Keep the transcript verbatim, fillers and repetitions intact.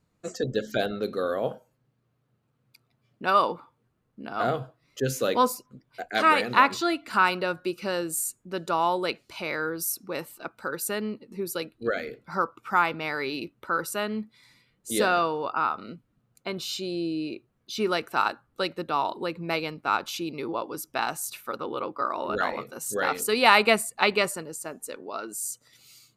To defend the girl? No, no. Oh, just like well, ki- actually kind of, because the doll like pairs with a person who's like right. her primary person. So, yeah. um, and she, she like thought like the doll, like Megan thought she knew what was best for the little girl and right, all of this stuff. Right. So yeah, I guess, I guess in a sense it was